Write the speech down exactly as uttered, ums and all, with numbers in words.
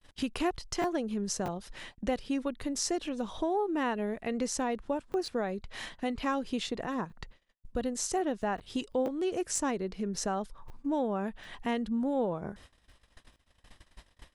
He kept telling himself that he would consider the whole matter and decide what was right and how he should act. But instead of that, he only excited himself more and more.